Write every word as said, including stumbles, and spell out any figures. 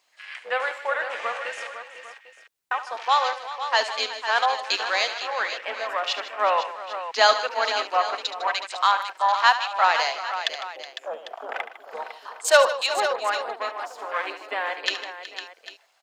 The reporter who broke this Council Mueller has impaneled a grand jury in the Russia probe. Del, good morning and welcome to Mornings on Call. Happy Friday. So you were the one who wrote the story that a